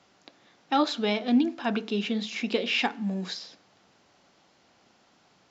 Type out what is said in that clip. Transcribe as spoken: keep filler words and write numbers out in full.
Elsewhere earnings publications triggered sharp moves